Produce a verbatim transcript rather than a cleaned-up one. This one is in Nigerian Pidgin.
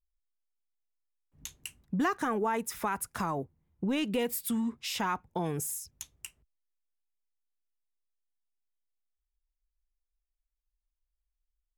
Black and white fat cow wey get two sharp horns.